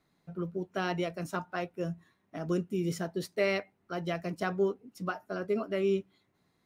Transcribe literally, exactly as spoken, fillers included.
puluh putar dia akan sampai ke uh, berhenti di satu step, pelajar akan cabut. Sebab kalau tengok dari